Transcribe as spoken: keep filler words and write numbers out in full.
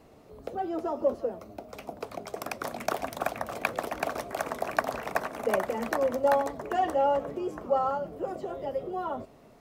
Soyons en conscients. C'est un tournant de notre histoire. Chante avec moi.